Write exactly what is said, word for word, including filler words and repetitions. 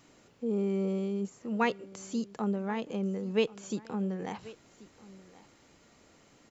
is white seat on the right and the red seat on the left.